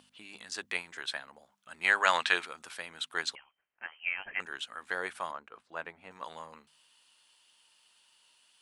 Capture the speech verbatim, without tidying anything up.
He is a dangerous animal, a near relative of the famous grizzly. Hunters are very fond of letting him alone.